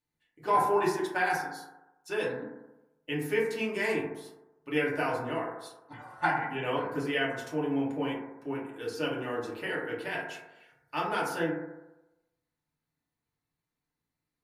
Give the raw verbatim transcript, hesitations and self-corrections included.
He caught forty-six passes. That's it. In fifteen games, but he had one thousand yards. You know, because he averaged twenty-one point seven yards a catch. I'm not saying